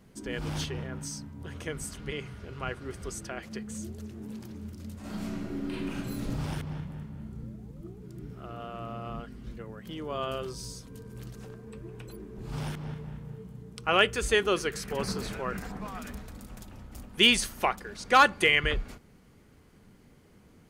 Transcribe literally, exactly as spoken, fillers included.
stand a chance against me and my ruthless tactics. Uh, go where he was. I like to save those explosives for it. These fuckers. God damn it.